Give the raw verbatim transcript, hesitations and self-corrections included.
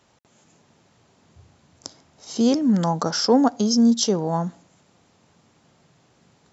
фильм много шума из ничего